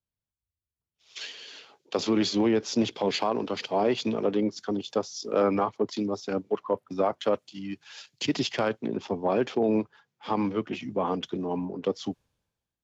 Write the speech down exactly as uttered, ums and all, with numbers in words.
Das würde ich so jetzt nicht pauschal unterstreichen. Allerdings kann ich das äh, nachvollziehen, was der Herr Brodkorb gesagt hat. Die Tätigkeiten in Verwaltung haben wirklich Überhand genommen und dazu